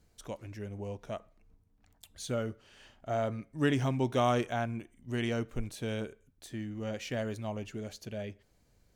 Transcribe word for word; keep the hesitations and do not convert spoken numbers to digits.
Scotland during the World Cup. So um, really humble guy and really open to to uh, share his knowledge with us today.